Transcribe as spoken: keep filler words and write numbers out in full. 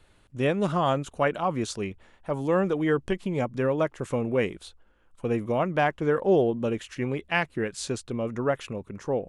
Then the Hans, quite obviously, have learned that we are picking up their electrophone waves, for they've gone back to their old but extremely accurate system of directional control.